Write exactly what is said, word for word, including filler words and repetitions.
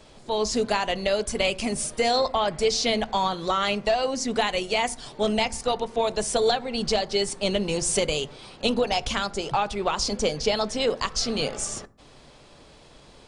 Who got a no today can still audition online. Those who got a yes will next go before the celebrity judges in a new city. In Gwinnett County, Audrey Washington, Channel two Action News.